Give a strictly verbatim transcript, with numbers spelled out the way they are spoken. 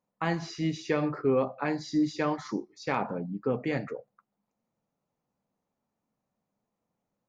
安息香科安息香属下的一个变种。